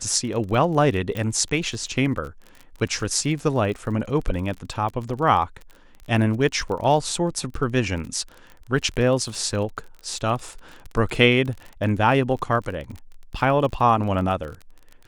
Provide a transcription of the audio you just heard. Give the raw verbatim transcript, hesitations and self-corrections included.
to see a well-lighted and spacious chamber, which received the light from an opening at the top of the rock, and in which were all sorts of provisions, rich bales of silk, stuff, brocade, and valuable carpeting, piled upon one another.